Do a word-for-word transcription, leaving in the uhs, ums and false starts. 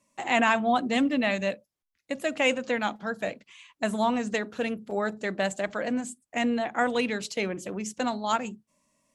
And I want them to know that it's okay that they're not perfect, as long as they're putting forth their best effort, and this, and our leaders too. And so we spent a lot of